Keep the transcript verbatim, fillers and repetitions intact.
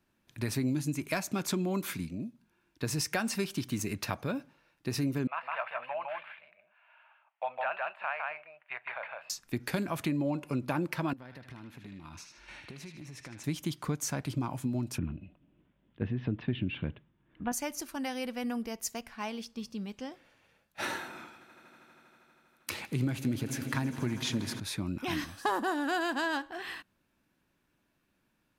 Deswegen müssen sie erstmal zum Mond fliegen. Das ist ganz wichtig, diese Etappe. Deswegen will Musk auf den Mond fliegen, um dann zu zeigen, wir können. Wir können auf den Mond und dann kann man weiter planen für den Mars. Deswegen ist es ganz wichtig, kurzzeitig mal auf dem Mond zu landen. Das ist so ein Zwischenschritt. Was hältst du von der Redewendung, der Zweck heiligt nicht die Mittel? Ich möchte mich jetzt keine politischen Diskussionen anlassen.